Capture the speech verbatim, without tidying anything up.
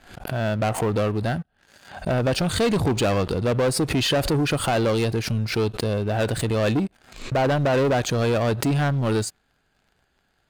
برخوردار بودن و چون خیلی خوب جواب داد و باعث پیشرفت هوش و خلاقیتشون شد در حد خیلی عالی، بعداً برای بچه‌های عادی هم مورد